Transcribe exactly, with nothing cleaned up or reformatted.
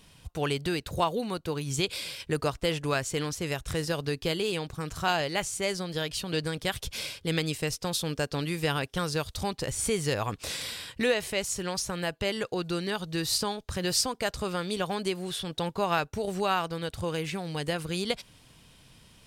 Pour les deux et trois roues motorisées, le cortège doit s'élancer vers treize heures de Calais et empruntera l'A seize en direction de Dunkerque. Les manifestants sont attendus vers quinze heures trente, seize heures. Le F S lance un appel aux donneurs de sang. Près de cent quatre-vingt mille rendez-vous sont encore à pourvoir dans notre région au mois d'avril.